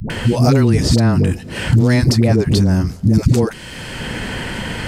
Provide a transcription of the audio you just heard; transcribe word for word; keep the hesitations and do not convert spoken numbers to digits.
who, utterly astounded, ran together to them in the port.